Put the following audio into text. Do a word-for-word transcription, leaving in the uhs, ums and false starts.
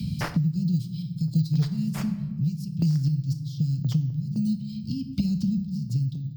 годов, как утверждается, вице-президента США Джо Байдена и пятого президента